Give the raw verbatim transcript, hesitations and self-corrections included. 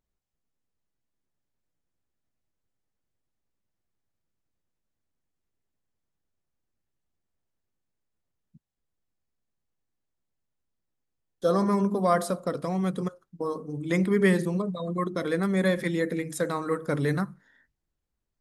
चलो मैं उनको व्हाट्सअप करता हूँ, मैं तुम्हें लिंक भी भेज दूंगा, डाउनलोड कर लेना, मेरा एफिलिएट लिंक से डाउनलोड कर लेना।